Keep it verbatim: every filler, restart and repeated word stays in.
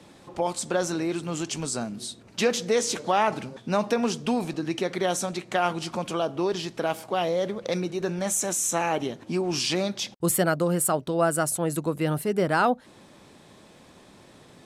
portos brasileiros nos últimos anos. Diante deste quadro, não temos dúvida de que a criação de cargos de controladores de tráfego aéreo é medida necessária e urgente. O senador ressaltou as ações do governo federal